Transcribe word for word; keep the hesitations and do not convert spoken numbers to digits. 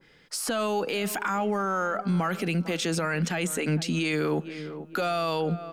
So if our marketing pitches are enticing to you, go,